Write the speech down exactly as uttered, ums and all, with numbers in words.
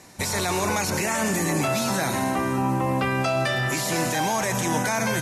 Es el amor más grande de mi vida. Y sin temor a equivocarme,